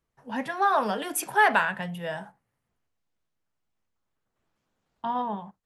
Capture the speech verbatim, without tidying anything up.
我还真忘了，六七块吧，感觉。哦，